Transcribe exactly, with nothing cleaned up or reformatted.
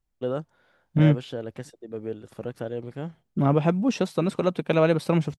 ده. آه يا امم باشا، لا كاسا دي بابيل اتفرجت عليه قبل كده؟ ما بحبوش يا اسطى، الناس كلها بتتكلم عليه بس انا ما